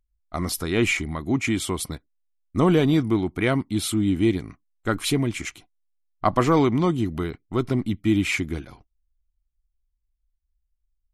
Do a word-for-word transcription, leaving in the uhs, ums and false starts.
а настоящие могучие сосны. Но Леонид был упрям и суеверен, как все мальчишки. А, пожалуй, многих бы в этом и перещеголял.